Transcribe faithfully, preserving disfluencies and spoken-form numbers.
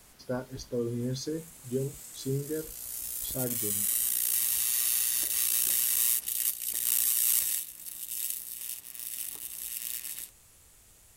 estadounidense John Singer Sargent.